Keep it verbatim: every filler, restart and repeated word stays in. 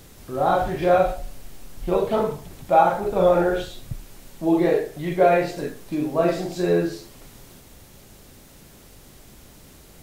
We're after Jeff. He'll come back with the hunters. We'll get you guys to do licenses,